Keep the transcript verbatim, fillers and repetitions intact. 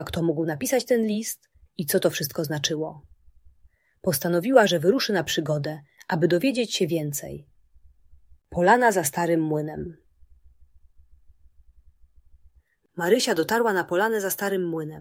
a kto mógł napisać ten list i co to wszystko znaczyło. Postanowiła, że wyruszy na przygodę, aby dowiedzieć się więcej. Polana za starym młynem. Marysia dotarła na polanę za starym młynem.